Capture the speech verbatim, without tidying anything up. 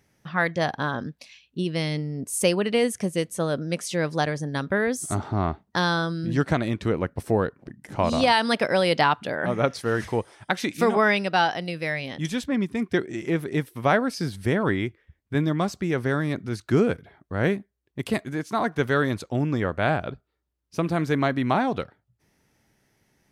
hard to um even say what it is because it's a mixture of letters and numbers. Uh-huh. Um, You're kind of into it like before it caught on. Yeah, I'm like an early adopter. Oh, that's very cool. Actually, for you know, worrying about a new variant. You just made me think that if if viruses vary, then there must be a variant that's good, right? It can't. It's not like the variants only are bad. Sometimes they might be milder.